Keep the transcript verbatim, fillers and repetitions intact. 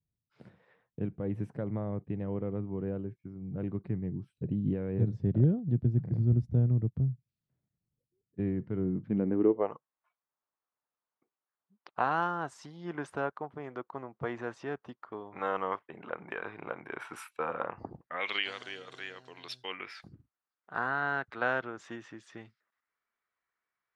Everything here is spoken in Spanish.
El país es calmado, tiene auroras boreales, que es un- algo que me gustaría ¿En ver. Ah, serio? Yo pensé que eso solo estaba en Europa. eh, pero Finlandia, Europa, ¿no? Ah, sí, lo estaba confundiendo con un país asiático. No, no, Finlandia, Finlandia, eso está arriba, arriba, arriba, por los Ah, polos. ah, claro, sí, sí, sí.